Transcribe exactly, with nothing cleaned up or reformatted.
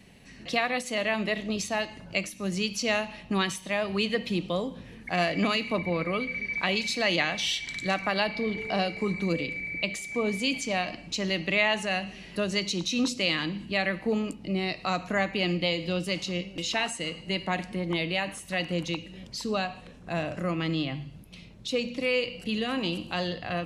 Chiar aseară am vernisat expoziția noastră We the People, uh, Noi Poporul, aici la Iași, la Palatul uh, Culturii. Expoziția celebrează douăzeci și cinci de ani, iar acum ne apropiem de douăzeci și șase de parteneriat strategic S U A-România. Cei trei piloni al